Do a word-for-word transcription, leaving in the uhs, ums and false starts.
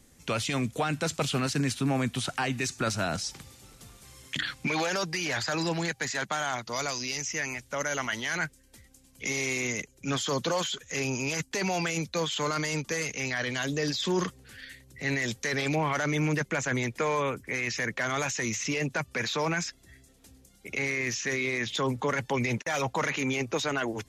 situación, ¿cuántas personas en estos momentos hay desplazadas? Muy buenos días, saludo muy especial para toda la audiencia en esta hora de la mañana. Eh, nosotros en este momento solamente en Arenal del Sur en el tenemos ahora mismo un desplazamiento eh, cercano a las seiscientas personas, eh, se, son correspondientes a dos corregimientos, San Agustín